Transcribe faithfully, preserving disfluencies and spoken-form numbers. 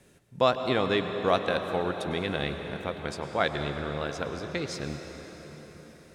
But, you know, they brought that forward to me, and I, I thought to myself, well, I didn't even realize that was the case. And